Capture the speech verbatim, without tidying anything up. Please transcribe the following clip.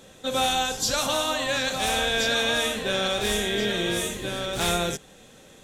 بچه های